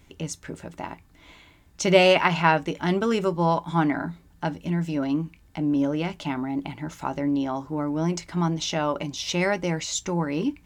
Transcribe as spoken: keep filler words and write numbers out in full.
is proof of that. Today, I have the unbelievable honor of interviewing Amelia Cameron and her father, Neil, who are willing to come on the show and share their story